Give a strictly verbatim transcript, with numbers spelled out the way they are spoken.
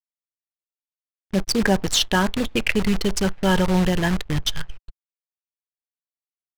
Dazu gab es staatliche Kredite zur Förderung der Landwirtschaft.